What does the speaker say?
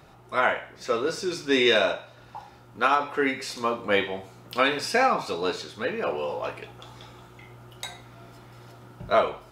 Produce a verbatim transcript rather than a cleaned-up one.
Alright, so this is the uh, Knob Creek Smoked Maple. I mean, it sounds delicious. Maybe I will like it. Oh,